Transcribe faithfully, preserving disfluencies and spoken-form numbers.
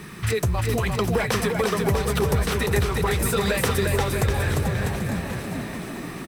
Did my point directed, but the words corrected and the right selected.